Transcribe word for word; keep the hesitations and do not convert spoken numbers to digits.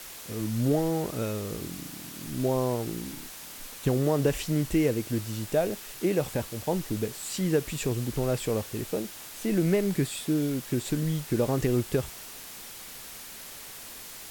euh, moins, euh, moins, qui ont moins d'affinité avec le digital, et leur faire comprendre que bah, s'ils appuient sur ce bouton-là sur leur téléphone, c'est le même que, ce, que celui que leur interrupteur